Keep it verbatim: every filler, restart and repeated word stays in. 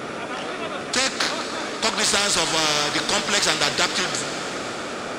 take cognizance of uh, the complex and adaptive